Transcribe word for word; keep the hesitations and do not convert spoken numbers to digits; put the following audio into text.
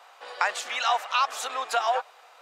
Ein Spiel auf absolute Augen.